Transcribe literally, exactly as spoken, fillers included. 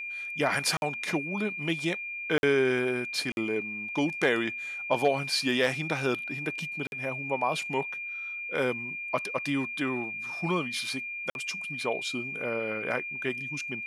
Ja, han tager en kjole med hjem øh, til øh, Goldberry, og hvor han siger, ja, hende der, havde, hende, der gik med den her, hun var meget smuk. Øhm, og, det, og det, er jo, det er jo hundredvis, hvis ikke nærmest tusindvis af år siden. Øh, jeg, nu kan jeg ikke lige huske min